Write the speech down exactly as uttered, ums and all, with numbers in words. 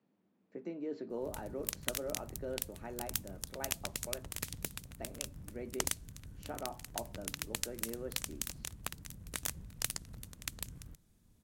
fifteen years ago, I wrote several articles to highlight the plight of polytechnic graduates shut out of the local universities.